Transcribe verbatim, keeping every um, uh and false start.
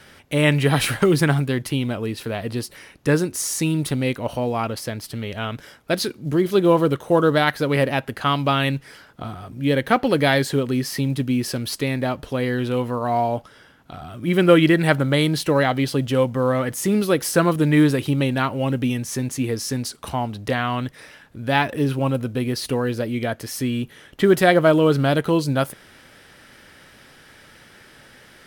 and Josh Rosen on their team, at least for that. It just doesn't seem to make a whole lot of sense to me. Um, let's briefly go over the quarterbacks that we had at the Combine. Um, you had a couple of guys who at least seemed to be some standout players overall. Uh, even though you didn't have the main story, obviously, Joe Burrow, it seems like some of the news that he may not want to be in Cincy has since calmed down. That is one of the biggest stories that you got to see. Tua Tagovailoa's medicals, nothing.